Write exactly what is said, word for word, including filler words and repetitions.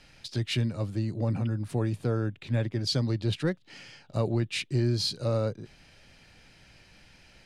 jurisdiction of the one hundred forty-third Connecticut Assembly District, uh, which is uh,